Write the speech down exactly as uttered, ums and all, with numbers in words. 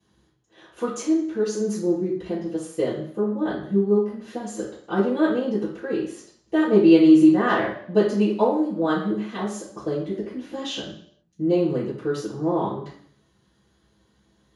For ten persons will repent of a sin for one who will confess it. I do not mean to the priest. That may be an easy matter, but to the only one who has claim to the confession, namely the person wronged.